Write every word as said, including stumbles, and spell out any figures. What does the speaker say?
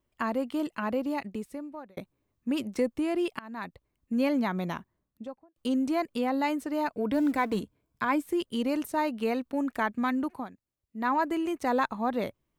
ᱟᱨᱮᱜᱮᱞ ᱟᱨᱮ ᱨᱮᱭᱟᱜ ᱰᱤᱥᱮᱢᱵᱚᱨ ᱨᱮ ᱢᱤᱫ ᱡᱟᱹᱛᱤᱭᱟᱹᱨᱤ ᱟᱱᱟᱴ ᱧᱮᱞ ᱧᱟᱢᱮᱱᱟ, ᱡᱚᱠᱷᱚᱱ ᱤᱱᱰᱤᱭᱟᱱ ᱮᱭᱟᱨᱞᱟᱭᱮᱱᱥ ᱨᱮᱭᱟᱜ ᱩᱰᱟᱹᱱ ᱜᱟᱹᱰᱤ ᱟᱭ ᱥᱤ ᱤᱨᱟᱹᱞ ᱥᱟᱭ ᱜᱮᱞ ᱯᱩᱱ ᱠᱟᱴᱷᱢᱟᱱᱰᱩ ᱠᱷᱚᱱ ᱱᱟᱣᱟ ᱫᱤᱞᱞᱤ ᱪᱟᱞᱟᱜ ᱦᱚᱨ ᱨᱮ